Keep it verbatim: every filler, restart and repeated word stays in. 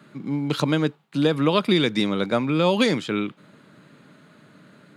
מחממת לב לא רק לילדים, אלא גם להורים של...